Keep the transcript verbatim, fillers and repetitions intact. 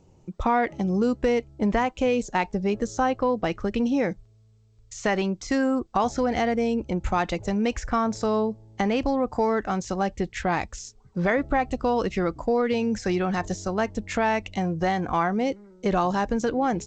part and loop it. In that case, activate the cycle by clicking here. Setting two, also in editing, in project and mix console, enable record on selected tracks. Very practical if you're recording so you don't have to select a track and then arm it. It all happens at once.